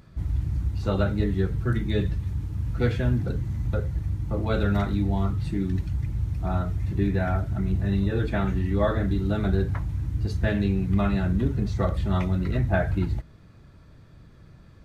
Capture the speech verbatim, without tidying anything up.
So that gives you a pretty good cushion, but but but whether or not you want to uh, to do that, I mean, and the other challenge is you are going to be limited to spending money on new construction on when the impact fees